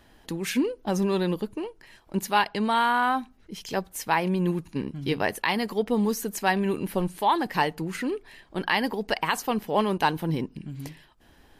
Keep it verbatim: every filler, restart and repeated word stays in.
duschen, also nur den Rücken. Und zwar immer, ich glaube, zwei Minuten mhm. jeweils. Eine Gruppe musste zwei Minuten von vorne kalt duschen und eine Gruppe erst von vorne und dann von hinten. Mhm.